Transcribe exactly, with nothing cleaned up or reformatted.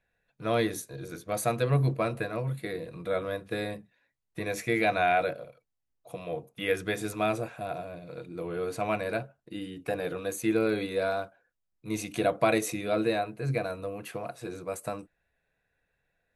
No, y es, es- es bastante preocupante, ¿no? Porque realmente tienes que ganar eh, como diez veces más, ajá, lo veo de esa manera, y tener un estilo de vida ni siquiera parecido al de antes, ganando mucho más. Es bastante.